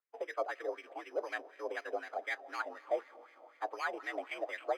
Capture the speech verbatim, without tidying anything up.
I think it's called actually really liberal men who will be out there doing that, like that's not in the States. Uh, why these men maintain that they're slaves?